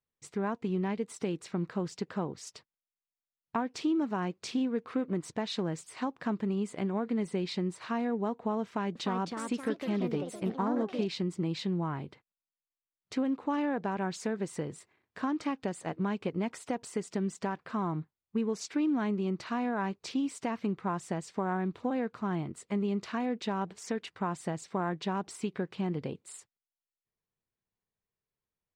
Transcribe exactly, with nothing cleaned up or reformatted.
throughout the United States from coast to coast. Our team of I T recruitment specialists help companies and organizations hire well-qualified job seeker candidates in all locations nationwide. To inquire about our services, contact us at mike at next step systems dot com. We will streamline the entire I T staffing process for our employer clients and the entire job search process for our job seeker candidates.